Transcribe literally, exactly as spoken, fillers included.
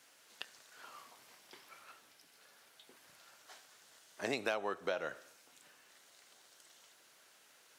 I think that worked better.